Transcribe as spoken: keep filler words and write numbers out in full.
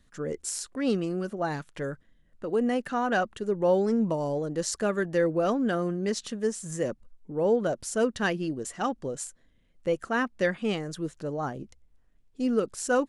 after it, screaming with laughter. But when they caught up to the rolling ball and discovered their well-known mischievous Zip rolled up so tight he was helpless, they clapped their hands with delight. He looked so